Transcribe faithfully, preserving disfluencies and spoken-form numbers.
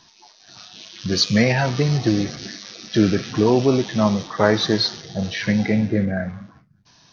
This may have been due to the global economic crisis and shrinking demand.